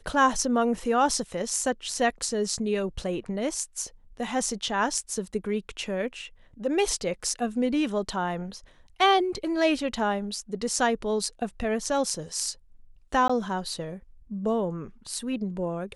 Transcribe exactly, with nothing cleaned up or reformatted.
class among theosophists such sects as Neoplatonists, the Hesychasts of the Greek Church, the mystics of medieval times, and, in later times, the disciples of Paracelsus. Thalhauser, Bohm, Swedenborg,